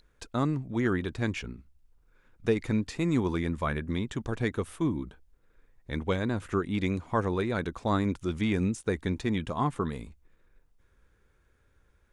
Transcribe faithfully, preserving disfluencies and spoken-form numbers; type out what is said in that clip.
unwearied attention. They continually invited me to partake of food, and when, after eating heartily, I declined the viands they continued to offer me,